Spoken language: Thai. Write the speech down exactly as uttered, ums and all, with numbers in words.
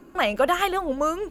ไหนก็ได้เรื่องของมึง